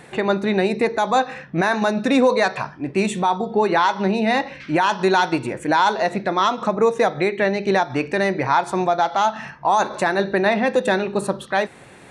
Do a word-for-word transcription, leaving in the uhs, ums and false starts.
मुख्यमंत्री नहीं थे तब मैं मंत्री हो गया था। नीतीश बाबू को याद नहीं है, याद दिला दीजिए। फिलहाल ऐसी तमाम खबरों से अपडेट रहने के लिए आप देखते रहें बिहार संवाददाता, और चैनल पे नए हैं तो चैनल को सब्सक्राइब